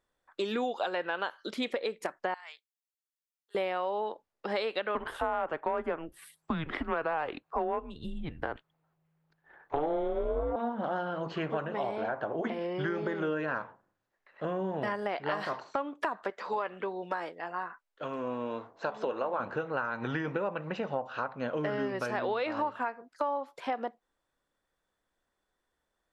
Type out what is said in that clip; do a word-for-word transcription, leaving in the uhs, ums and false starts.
ไอ้ลูกอะไรนั้นอะที่พระเอกจับได้แล้วพระเอกก็โดนฆ่าแต่ก็ยังฟื้นขึ้นมาได้เพราะว่ามีอีหินนั้นโอ้อ่าโอเคพอนึกออกแล้วแต่ว่าอุ้ยลืมไปเลยอ่ะเออนั่นแหละต้องกลับไปทวนดูใหม่แล้วล่ะเออสับสนระหว่างเครื่องรางลืมไปว่ามันไม่ใช่ฮอคัสไงเออลืมไปใช่โอ้ยฮอคัสก็แทบ